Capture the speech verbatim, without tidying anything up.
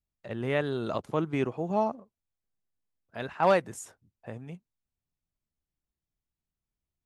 اللي هي الاطفال بيروحوها، الحوادث، فاهمني؟